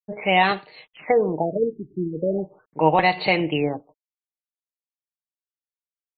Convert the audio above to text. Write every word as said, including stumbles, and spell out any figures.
zein garrantzitsu den gogoratzen diot.